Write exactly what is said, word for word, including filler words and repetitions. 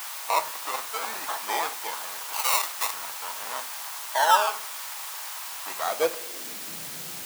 اب کہتے ہیں لوٹ کر اور عبادت